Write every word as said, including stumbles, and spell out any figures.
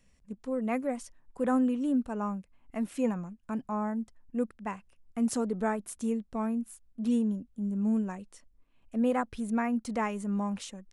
The poor negress could only limp along, and Philammon, unarmed, looked back, and saw the bright steel points gleaming in the moonlight, and made up his mind to die as a monk should.